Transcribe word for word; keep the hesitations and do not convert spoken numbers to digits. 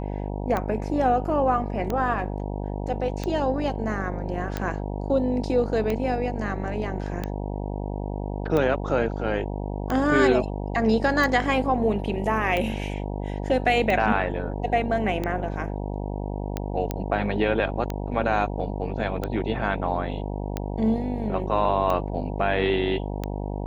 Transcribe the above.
อยากไปเที่ยว แล้วก็วางแผนว่า จะไปเที่ยวเวียดนาม อันเนี้ยค่ะ คุณคิวเคยไปเที่ยวเวียดนามมาหรือยังคะ? เคยครับ เคย เคย อา คือ อย่าง อย่างงี้ก็น่าจะให้ข้อมูลพิมพ์ได้ เคยไปแบบ ได้เลย เคยไปเมืองไหนมาเหรอคะ? โอ้ ผมไปมาเยอะเลยอะ เพราะธรรมดาผม ผมส่วนใหญ่ผมจะอยู่ที่ฮานอย อืแล้วก็ม ผมไป